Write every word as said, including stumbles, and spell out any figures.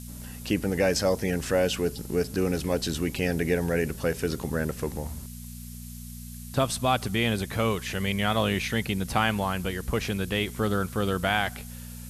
keeping the guys healthy and fresh with, with doing as much as we can to get them ready to play a physical brand of football. Tough spot to be in as a coach. I mean, not only are you shrinking the timeline, but you're pushing the date further and further back.